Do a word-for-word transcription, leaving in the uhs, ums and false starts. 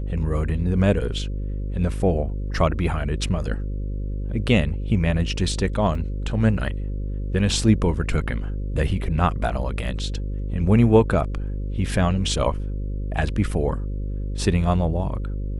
and rode into the meadows, and the foal trotted behind its mother. Again he managed to stick on till midnight. Then a sleep overtook him that he could not battle against, and when he woke up, he found himself, as before, sitting on the log,